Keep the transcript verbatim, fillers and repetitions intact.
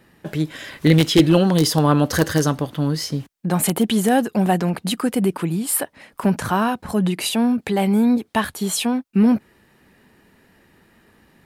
Puis les métiers de l'ombre, ils sont vraiment très très importants aussi. Dans cet épisode, on va donc du côté des coulisses, contrat, production, planning, partition, montage.